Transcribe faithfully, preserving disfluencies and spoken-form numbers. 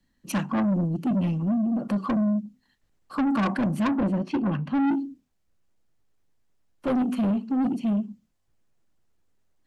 Chả có một mối tình nào nhưng bọn tôi không không có cảm giác về giá trị của bản thân ấy. Tôi nghĩ thế, tôi nghĩ thế.